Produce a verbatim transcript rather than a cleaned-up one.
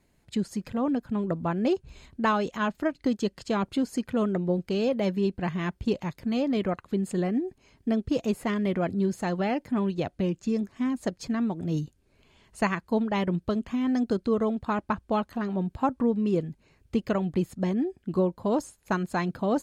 ព្យុះស៊ីក្លូននៅក្នុងតំបន់នេះដោយ Alfred គឺជាខ្យល់ព្យុះស៊ីក្លូនដំបូងគេដែលវាយប្រហារភាគអាគ្នេយ៍នៃរដ្ឋ Queensland និងភាគឦសាននៃរដ្ឋ New South Wales ក្នុងរយៈពេលជាងห้าสิบឆ្នាំមកនេះសហគមន៍ដែលរំពឹងថានឹងទទួលរងផលប៉ះពាល់ខ្លាំងបំផុតរួមមានទីក្រុង Brisbane, Gold Coast, Sunshine Coast